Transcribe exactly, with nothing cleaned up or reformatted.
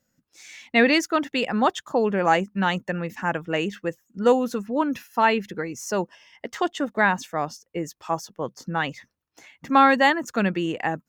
Now, it is going to be a much colder light night than we've had of late, with lows of one to five degrees, so a touch of grass frost is possible tonight. Tomorrow then, it's going to be a